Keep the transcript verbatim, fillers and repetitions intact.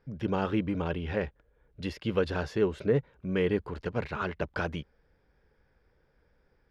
دماغی بیماری ہے جس کی وجہ سے اس نے میرے کرتے پر رال ٹپکا دی۔